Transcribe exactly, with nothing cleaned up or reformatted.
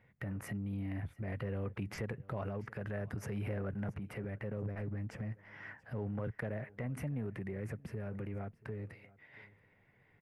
Tension नहीं है, बैठे रहो। टीचर कॉल आउट कर रहा है तो सही है, वरना पीछे बैठे रहो बैक बेंच में, होमवर्क करा है, टेंशन नहीं होती थी भाई। सबसे ज़्यादा बड़ी बात तो ये थी।